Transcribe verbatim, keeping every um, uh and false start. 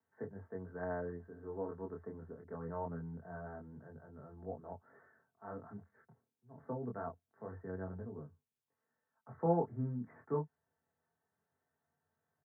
fitness things there. There's, there's a lot of other things that are going on and um, and, and, and whatnot. I, I'm not sold about Forestieri down the middle though. I thought he struck.